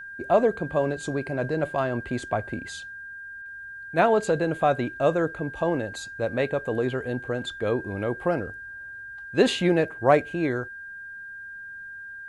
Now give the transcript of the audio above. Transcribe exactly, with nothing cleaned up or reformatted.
the other components so we can identify them piece by piece. Now let's identify the other components that make up the Laser Imprints Go Uno printer. This unit right here